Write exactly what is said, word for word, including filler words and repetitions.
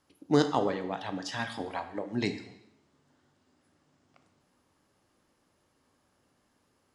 เมื่ออวัยวะธรรมชาติของเราล้มเหลว